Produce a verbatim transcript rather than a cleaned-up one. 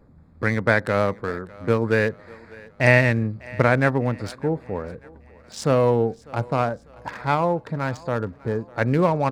bring it back up or build it. And but I never went to school for it. So I thought, how can I start a bit I knew I wanted